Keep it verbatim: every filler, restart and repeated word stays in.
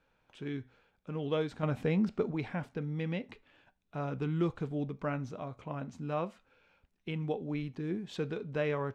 to and all those kind of things, but we have to mimic uh, the look of all the brands that our clients love in what we do so that they are